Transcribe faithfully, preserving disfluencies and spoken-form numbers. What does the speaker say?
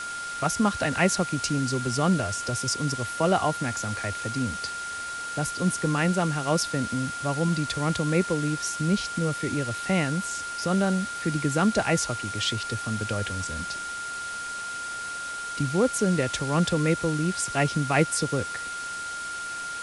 Was macht ein Eishockeyteam so besonders, dass es unsere volle Aufmerksamkeit verdient? Lasst uns gemeinsam herausfinden, warum die Toronto Maple Leafs nicht nur für ihre Fans, sondern für die gesamte Eishockey-Geschichte von Bedeutung sind. Die Wurzeln der Toronto Maple Leafs reichen weit zurück.